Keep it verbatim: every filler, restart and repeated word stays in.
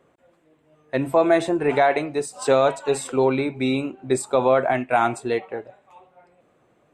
Information regarding this church is slowly being discovered and translated.